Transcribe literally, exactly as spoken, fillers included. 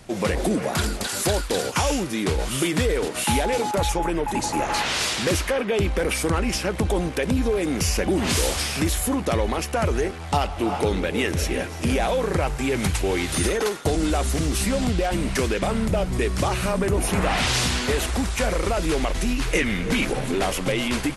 Ubrecuba, fotos, audios, videos y alertas sobre noticias. Descarga y personaliza tu contenido en segundos. Disfrútalo más tarde a tu conveniencia. Y ahorra tiempo y dinero con la función de ancho de banda de baja velocidad. Escucha Radio Martí en vivo las veinticuatro